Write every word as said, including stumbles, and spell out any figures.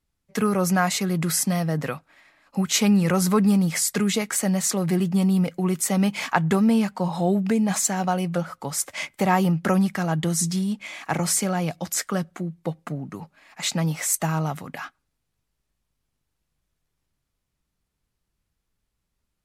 Větru roznášeli dusné vedro. Hučení rozvodněných stružek se neslo vylidněnými ulicemi a domy jako houby nasávaly vlhkost, která jim pronikala do zdí a rozsila je od sklepů po půdu, až na nich stála voda.